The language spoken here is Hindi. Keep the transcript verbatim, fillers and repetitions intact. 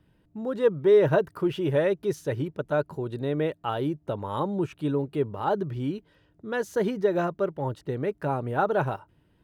मुझे बेहद खुशी है कि सही पता खोजने में आई तमाम मुश्किलों के बाद भी मैं सही जगह पर पहुँचने में कामयाब रहा।